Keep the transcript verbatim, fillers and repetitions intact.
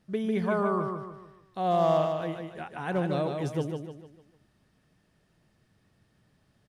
be her, uh, I, I don't know, is the